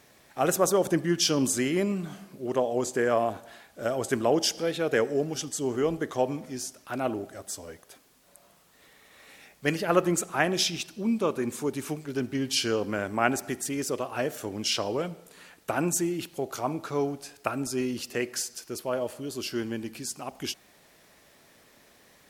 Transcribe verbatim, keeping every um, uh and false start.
Alles, was wir auf dem Bildschirm sehen oder aus, der, äh, aus dem Lautsprecher der Ohrmuschel zu hören bekommen, ist analog erzeugt. Wenn ich allerdings eine Schicht unter den, die funkelnden Bildschirme meines P Cs oder iPhones schaue, dann sehe ich Programmcode, dann sehe ich Text. Das war ja auch früher so schön, wenn die Kisten abgestellt